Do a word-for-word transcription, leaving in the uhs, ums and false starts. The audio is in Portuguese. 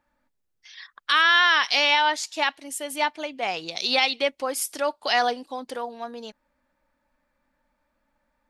Ah, é, eu acho que é a Princesa e a Plebeia. E aí depois trocou, ela encontrou uma menina